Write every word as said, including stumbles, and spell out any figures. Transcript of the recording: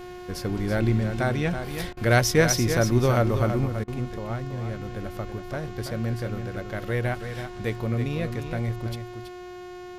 de seguridad alimentaria. Gracias y saludos a los alumnos de quinto año y a los de la facultad, especialmente a los de la carrera de economía que están escuchando.